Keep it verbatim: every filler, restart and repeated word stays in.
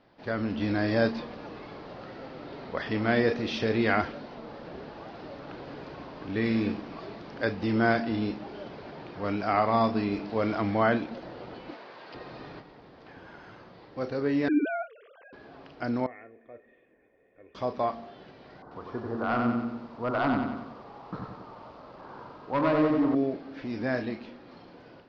أحكام الجنايات وحماية الشريعة للدماء والأعراض والأموال. وتبين أنواع القتل: الخطأ وشبه العمد والعمد، وما يجب في ذلك